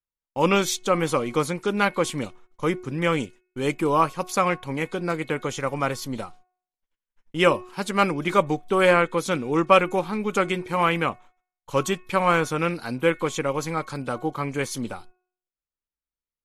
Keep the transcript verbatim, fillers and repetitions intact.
어느 시점에서 이것은 끝날 것이며 거의 분명히 외교와 협상을 통해 끝나게 될 것이라고 말했습니다. 이어 하지만 우리가 묵도해야 할 것은 올바르고 항구적인 평화이며 거짓 평화여서는 안 될 것이라고 생각한다고 강조했습니다.